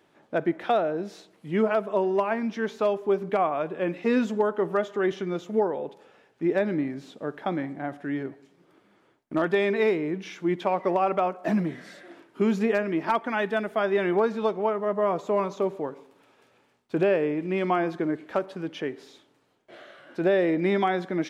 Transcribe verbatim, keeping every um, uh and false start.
that because you have aligned yourself with God and His work of restoration in this world, the enemies are coming after you. In our day and age, we talk a lot about enemies. Who's the enemy? How can I identify the enemy? What does he look like? So on and so forth. Today, Nehemiah is going to cut to the chase. Today, Nehemiah is going to